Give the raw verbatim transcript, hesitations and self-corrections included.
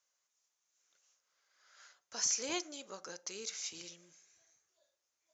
последний богатырь фильм